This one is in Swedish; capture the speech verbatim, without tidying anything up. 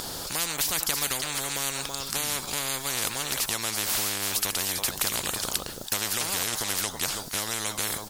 Man snackar med dem och man, man vad, vad, vad är man liksom? Ja, men vi får ju starta en YouTube-kanal. Ja, vi vloggar ju, vi kommer vlogga. Ja, vi vloggar ju.